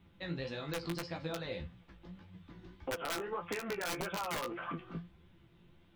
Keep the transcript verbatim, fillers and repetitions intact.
¿Desde dónde escuchas Café Olé? Pues ahora mismo estoy en Villaviciosa.